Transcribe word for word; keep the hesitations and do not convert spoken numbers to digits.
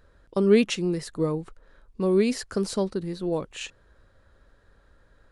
On reaching this grove, Maurice consulted his watch.